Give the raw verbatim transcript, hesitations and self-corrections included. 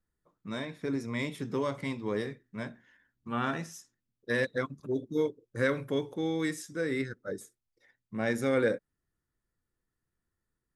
né? Infelizmente, doa quem doer, né? Mas é, é um pouco, é um pouco isso daí, rapaz. Mas olha,